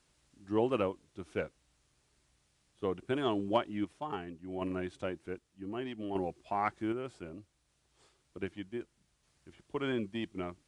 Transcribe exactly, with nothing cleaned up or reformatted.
drilled it out to fit. So depending on what you find, you want a nice tight fit. You might even want to epoxy this in, but if you did, if you put it in deep enough,